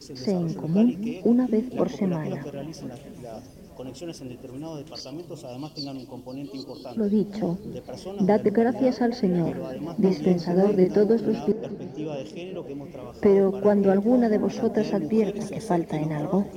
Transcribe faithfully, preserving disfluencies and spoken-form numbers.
C en común una vez por semana. Conexiones en determinados departamentos además tengan un componente importante. Lo dicho, dad gracias al Señor, dispensador de todos los bienes. Pero cuando alguna de vosotras advierta que falta en algo,